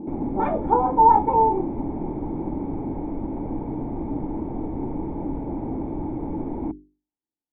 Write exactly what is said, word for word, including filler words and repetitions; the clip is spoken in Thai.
มันคือตัวจริง